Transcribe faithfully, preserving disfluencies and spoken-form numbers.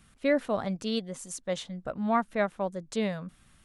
Fearful indeed the suspicion, but more fearful the doom.